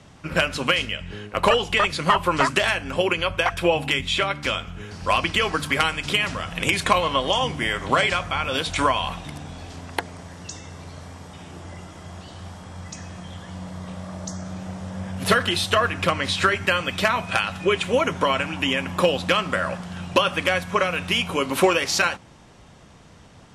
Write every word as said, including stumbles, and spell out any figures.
Pennsylvania. Now Cole's getting some help from his dad and holding up that twelve gauge shotgun. Robbie Gilbert's behind the camera, and he's calling a Longbeard right up out of this draw. The turkey started coming straight down the cow path, which would have brought him to the end of Cole's gun barrel. But the guys put out a decoy before they sat